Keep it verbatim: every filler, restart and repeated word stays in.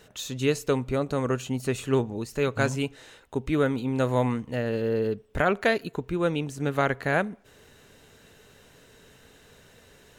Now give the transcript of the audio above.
trzydziestą piątą rocznicę ślubu. Z tej okazji no. kupiłem im nową e, pralkę i kupiłem im zmywarkę.